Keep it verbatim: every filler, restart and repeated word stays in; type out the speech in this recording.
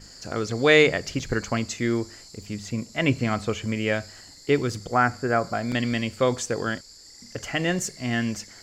I was away at Teach Better twenty-two. If you've seen anything on social media, it was blasted out by many, many folks that were in attendance, and